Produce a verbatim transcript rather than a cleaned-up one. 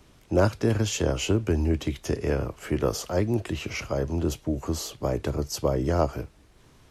Nach der Recherche benötigte er für das eigentliche Schreiben des Buches weitere zwei Jahre.